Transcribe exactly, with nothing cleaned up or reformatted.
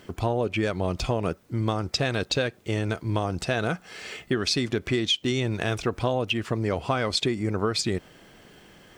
Anthropology at Montana, Montana Tech in Montana. He received a P H D in anthropology from the Ohio State University.